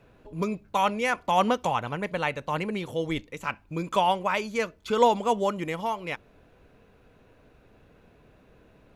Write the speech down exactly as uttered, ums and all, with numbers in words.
มึงตอนเนี้ยตอนเมื่อก่อนอะมันไม่เป็นไรแต่ตอนนี้มันมีโควิดไอสัตว์มึงกองไว้เหี้ยเชื้อโรคมันก็วนอยู่ในห้องเนี่ย